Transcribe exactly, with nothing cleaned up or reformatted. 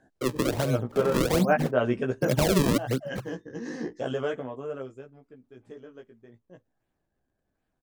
الكرة رقم واحد بعد كده. خلي بالك الموضوع ده لو زاد ممكن تقلب لك الدنيا.